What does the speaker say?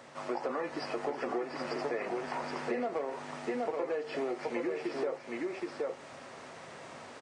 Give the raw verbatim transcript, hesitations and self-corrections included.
вы становитесь в таком же горестном состоянии. И наоборот, и наоборот, попадает человек смеющийся, смеющийся,